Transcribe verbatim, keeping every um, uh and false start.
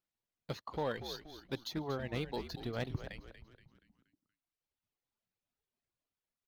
Of course, the two were unable to do anything.